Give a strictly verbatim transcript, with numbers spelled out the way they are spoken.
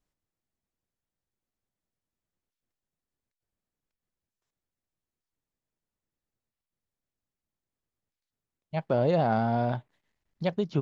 Nhắc tới à, nhắc tới